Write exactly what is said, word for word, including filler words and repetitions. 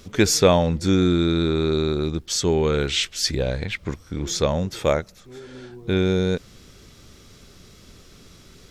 vocação de, de pessoas especiais, porque o são, de facto.